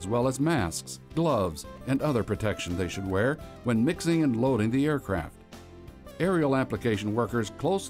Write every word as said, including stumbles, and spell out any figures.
as well as masks, gloves, and other protection they should wear when mixing and loading the aircraft. Aerial application workers closely